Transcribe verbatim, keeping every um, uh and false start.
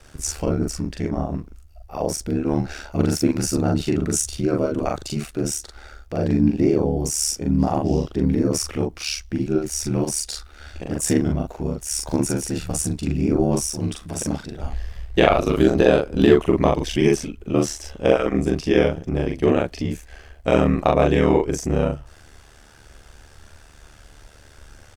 Folge zum Thema Ausbildung. Aber deswegen bist du gar nicht hier. Du bist hier, weil du aktiv bist bei den Leos in Marburg, dem Leos Club Spiegelslust. Erzähl mir mal kurz grundsätzlich, was sind die Leos und was macht ihr da? Ja, also wir sind der Leo Club Marburg Spiegelslust, ähm, sind hier in der Region aktiv, ähm, aber Leo ist eine